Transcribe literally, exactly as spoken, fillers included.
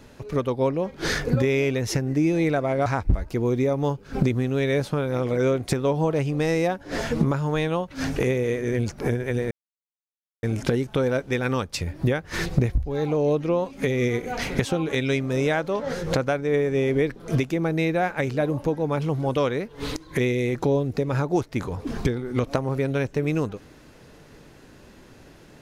protocolo del encendido y el apagado aspa, que podríamos disminuir eso en alrededor entre dos horas y media, más o menos, eh, el, el, el, el trayecto de la, de la noche, ¿ya? Después lo otro, eh, eso en lo inmediato, tratar de, de ver de qué manera aislar un poco más los motores eh, con temas acústicos, que lo estamos viendo en este minuto.